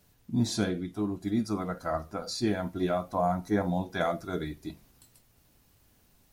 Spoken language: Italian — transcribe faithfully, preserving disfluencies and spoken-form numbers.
In seguito l'utilizzo della carta si è ampliato anche a molte altre reti.